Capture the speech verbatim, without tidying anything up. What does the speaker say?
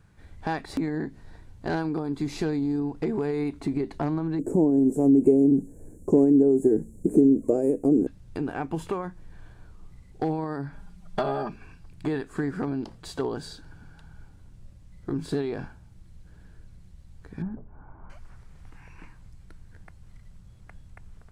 hacks here, and I'm going to show you a way to get unlimited coins on the game Coindozer. You can buy it on the, in the Apple Store, or uh, get it free from Stolas, from Cydia. Okay.